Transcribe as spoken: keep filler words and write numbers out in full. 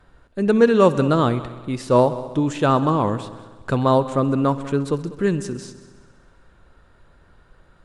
In the middle of the night, he saw two shamars come out from the nostrils of the princess.